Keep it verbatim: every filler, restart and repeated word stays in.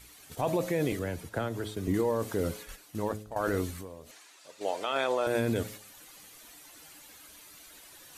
Republican. He ran for Congress in New York, uh, north part of, uh, of Long Island.